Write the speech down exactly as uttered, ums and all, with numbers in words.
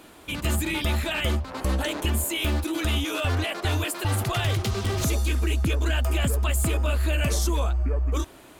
It is really high, I can see it truly, you are блядь, western spy. Чики-брики, братка, спасибо, хорошо.